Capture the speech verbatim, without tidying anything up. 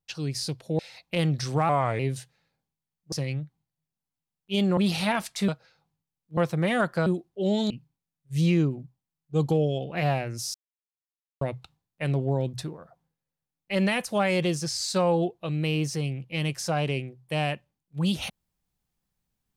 actually support and drive racing. In we have to North America to only view the goal as Europe and the World Tour. And that's why it is so amazing and exciting that we have